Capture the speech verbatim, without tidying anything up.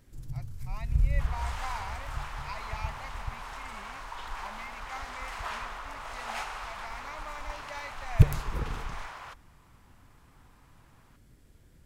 स्थानीय बाजार आ यार्डक बिक्री अमेरिका में अमेरिकी चिन्हक खजाना मानल जाइत अछि।